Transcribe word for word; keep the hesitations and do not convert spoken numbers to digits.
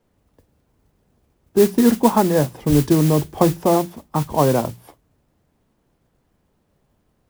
Beth yw'r gwahaniaeth rhwng y diwrnod poethaf ac oeraf?